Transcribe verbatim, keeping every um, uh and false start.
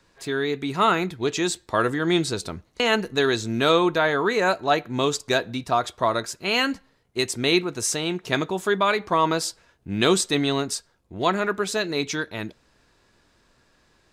bacteria behind, which is part of your immune system. And there is no diarrhea like most gut detox products, and it's made with the same chemical-free body promise, no stimulants, one hundred percent nature, and